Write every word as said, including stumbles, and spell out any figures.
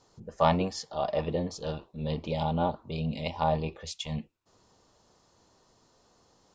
The findings are evidence of Mediana being a highly Christian.